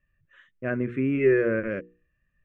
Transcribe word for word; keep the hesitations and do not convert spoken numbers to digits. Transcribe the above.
يعني في